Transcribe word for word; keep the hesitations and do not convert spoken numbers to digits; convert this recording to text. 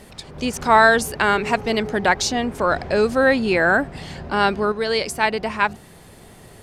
These cars um, have been in production for over a year. Um, we're really excited to have